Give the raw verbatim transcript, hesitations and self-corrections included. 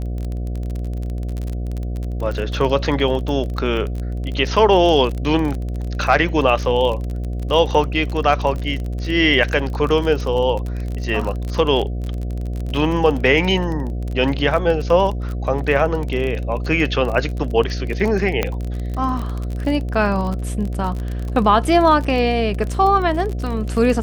맞아요. 저 같은 경우도 그 이게 서로 눈 가리고 나서 너 거기 있고 나 거기 있지 약간 그러면서 이제 막 서로 눈먼 맹인 연기하면서 광대하는 게 아, 그게 전 아직도 머릿속에 생생해요. 아, 그니까요. 진짜. 마지막에 그 처음에는 좀 둘이서